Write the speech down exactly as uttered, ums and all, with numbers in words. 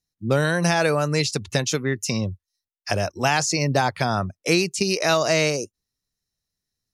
Learn how to unleash the potential of your team at Atlassian dot com. A T L A